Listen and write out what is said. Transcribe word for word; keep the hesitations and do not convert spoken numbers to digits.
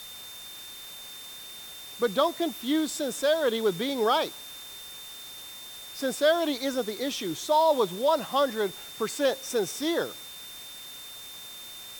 But don't confuse sincerity with being right. Sincerity isn't the issue. Saul was one hundred percent sincere.